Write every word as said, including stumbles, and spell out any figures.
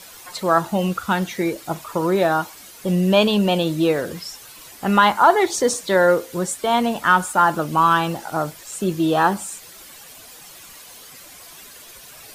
to our home country of Korea in many, many years. And my other sister was standing outside the line of C V S